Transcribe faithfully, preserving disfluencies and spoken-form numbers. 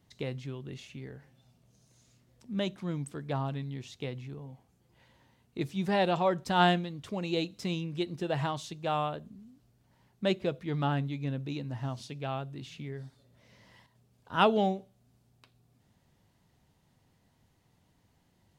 schedule this year. Make room for God in your schedule. If you've had a hard time in twenty eighteen getting to the house of God, make up your mind you're going to be in the house of God this year. I won't